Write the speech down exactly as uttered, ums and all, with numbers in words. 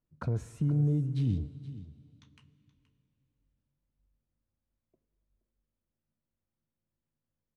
kan sí méjì